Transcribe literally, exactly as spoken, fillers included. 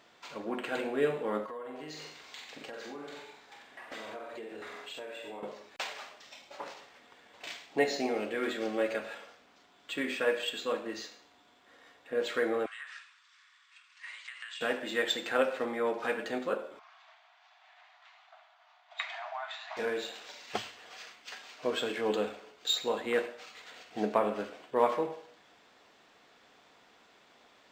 a wood cutting wheel or a grinding disc to cut wood, and I'll help you get the shapes you want. Next thing you want to do is you want to make up two shapes just like this. And a three millimeter. How you get that shape is you actually cut it from your paper template. How it works goes. Also drilled a slot here in the butt of the rifle.